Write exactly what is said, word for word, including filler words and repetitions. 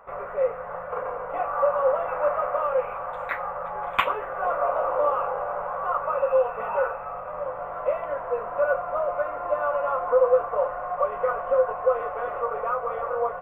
Anderson's going to slow things down enough for the whistle. Well, you got to kill the play eventually. That way everyone